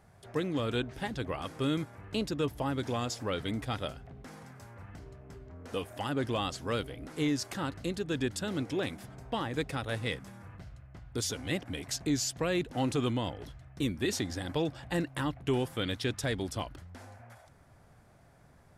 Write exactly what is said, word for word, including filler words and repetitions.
spring-loaded pantograph boom into the fiberglass roving cutter. The fiberglass roving is cut into the determined length by the cutter head. The cement mix is sprayed onto the mould, in this example an outdoor furniture tabletop.